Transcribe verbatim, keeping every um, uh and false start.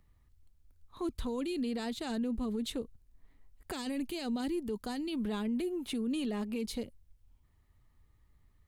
હું થોડી નિરાશા અનુભવું છું કારણ કે અમારી દુકાનની બ્રાન્ડિંગ જૂની લાગે છે.